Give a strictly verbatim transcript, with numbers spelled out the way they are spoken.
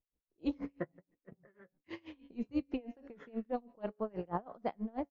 Y, y sí pienso que siempre un cuerpo delgado, o sea, no es